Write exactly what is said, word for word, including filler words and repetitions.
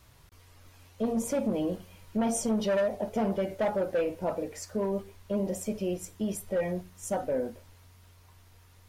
In Sydney, Messenger attended Double Bay Public School in the city's eastern suburb.